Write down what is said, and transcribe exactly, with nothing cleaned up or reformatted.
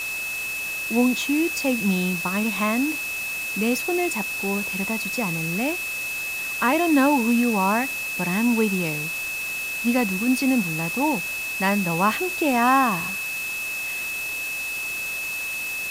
Won't you take me by the hand? 내 손을 잡고 데려다 주지 않을래? I don't know who you are, but I'm with you. 네가 누군지는 몰라도 난 너와 함께야.